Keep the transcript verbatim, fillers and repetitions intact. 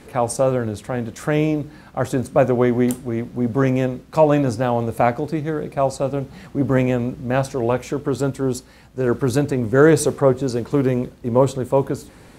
Cal Southern is trying to train our students. By the way, we, we, we bring in, Colleen is now on the faculty here at Cal Southern. We bring in master lecture presenters that are presenting various approaches, including emotionally focused